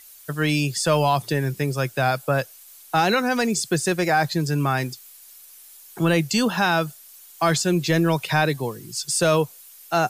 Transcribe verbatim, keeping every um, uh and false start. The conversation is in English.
every so often and things like that. But I don't have any specific actions in mind. What I do have are some general categories. So uh,